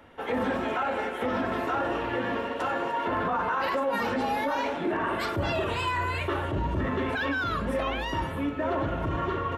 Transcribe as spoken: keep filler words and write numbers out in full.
We don't.